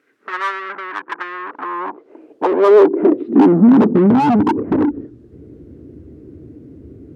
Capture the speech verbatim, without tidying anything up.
It really touched me.